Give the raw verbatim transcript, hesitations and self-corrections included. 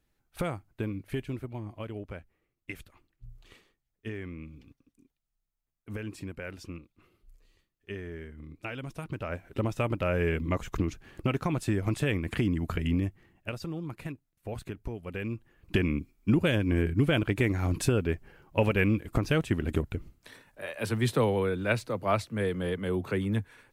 før den fireogtyvende februar, og et Europa efter. Øhm, Valentina Bertelsen. Øh, nej, lad mig starte med dig. Lad mig starte med dig, Marcus Knuth. Når det kommer til håndteringen af krigen i Ukraine, er der så nogen markant forskel på, hvordan den nuværende, nuværende regering har håndteret det, og hvordan konservative vil have gjort det? Altså, vi står last og brast med, med, med Ukraine.